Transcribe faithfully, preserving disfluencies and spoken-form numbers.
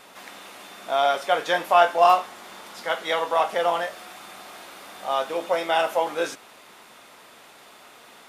Uh, it's got a Gen five block. It's got the Edelbrock head on it. Uh, dual plane manifold. This